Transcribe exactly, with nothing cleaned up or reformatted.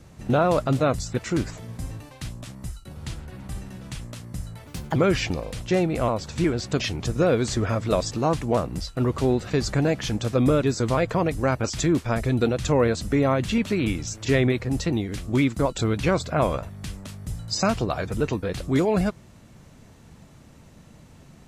Now, and that's the truth. Emotional, Jamie asked viewers to listen to those who have lost loved ones, and recalled his connection to the murders of iconic rappers Tupac and the Notorious B I G Please, Jamie continued, we've got to adjust our satellite a little bit, we all have